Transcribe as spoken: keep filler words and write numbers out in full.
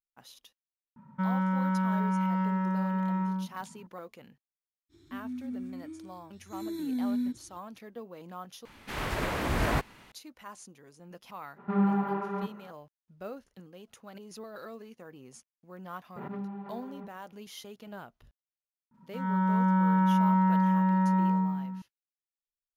crashed. All four tires had been blown and the chassis broken. After the minutes-long drama, the elephant sauntered away nonchalantly. Two passengers in the car, male and female, both in late twenties or early thirties, were not harmed, only badly shaken up. They were both were in shock but happy to be alive.